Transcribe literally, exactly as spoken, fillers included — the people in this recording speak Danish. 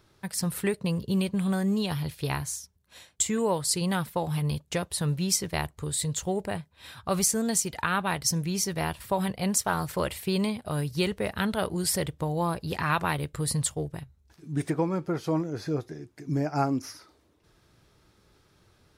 som flygtning i nitten nioghalvfjerds. tyve år senere får han et job som vicevært på Zentropa, og ved siden af sit arbejde som vicevært får han ansvaret for at finde og hjælpe andre udsatte borgere i arbejde på Zentropa. Hvis det kommer en person med angst,